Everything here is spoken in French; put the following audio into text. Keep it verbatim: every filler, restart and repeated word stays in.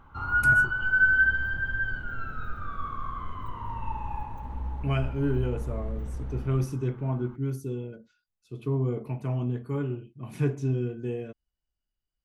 Ouais, oui, oui, ouais, ça, ça te fait aussi des points de plus, euh, surtout euh, quand tu es en école. En fait, euh, les,